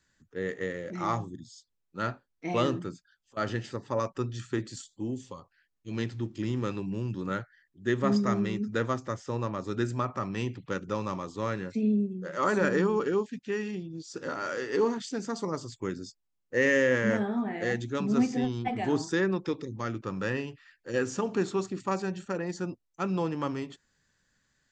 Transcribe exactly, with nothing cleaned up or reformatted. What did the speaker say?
é, é, É, árvores, né? é, Plantas. A gente está falando tanto de efeito estufa, aumento do clima no mundo, né? Devastamento, uhum, devastação na Amazônia, desmatamento, perdão, na Amazônia. sim, É, olha, eu, sim. eu fiquei. Eu acho sensacional essas coisas. É, Não, é, é digamos muito assim, legal. você no teu trabalho também, é, são pessoas que fazem a diferença anonimamente.